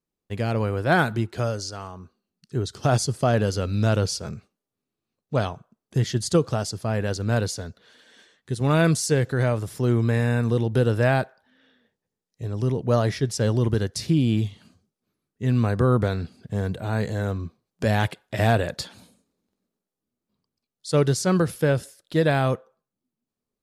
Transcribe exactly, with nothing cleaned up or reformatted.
They got away with that because um, it was classified as a medicine. Well, they should still classify it as a medicine. Because when I'm sick or have the flu, man, a little bit of that and a little, well, I should say a little bit of tea in my bourbon, and I am back at it. So December fifth, get out,